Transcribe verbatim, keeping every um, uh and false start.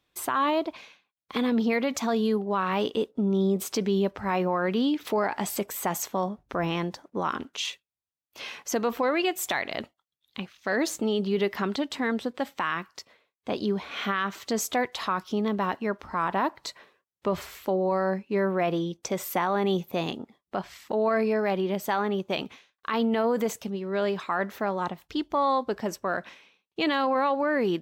side. And I'm here to tell you why it needs to be a priority for a successful brand launch. So before we get started, I first need you to come to terms with the fact that you have to start talking about your product before you're ready to sell anything. Before you're ready to sell anything. I know this can be really hard for a lot of people because we're, you know, we're all worried.